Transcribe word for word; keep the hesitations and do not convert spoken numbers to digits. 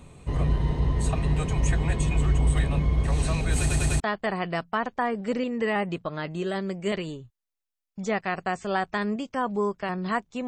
terhadap Partai Gerindra di Pengadilan Negeri Jakarta Selatan dikabulkan Hakim